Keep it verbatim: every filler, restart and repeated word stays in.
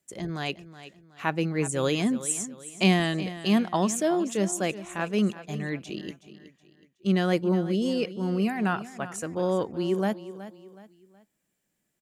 and like having resilience and and also just like having energy. You know, like when we when we are not flexible, we let